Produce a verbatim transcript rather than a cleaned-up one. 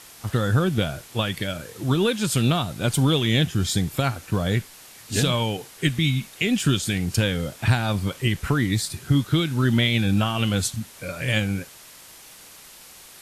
after I heard that. Like, uh, religious or not, that's a really interesting fact, right? Yeah. So it'd be interesting to have a priest who could remain anonymous uh, and